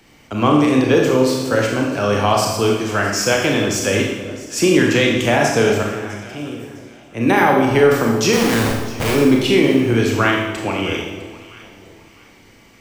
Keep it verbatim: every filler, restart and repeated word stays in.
Among the individuals, freshman Ellie Hassefluke is ranked second in the state, senior Jaden Casto is ranked nineteenth, and now we hear from junior Haley McCune, who is ranked twenty-eighth.